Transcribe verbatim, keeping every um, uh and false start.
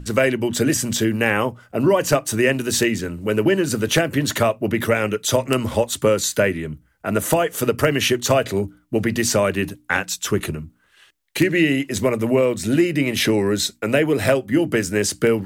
It's available to listen to now and right up to the end of the season, when the winners of the Champions Cup will be crowned at Tottenham Hotspur Stadium and the fight for the Premiership title will be decided at Twickenham. Q B E is one of the world's leading insurers and they will help your business build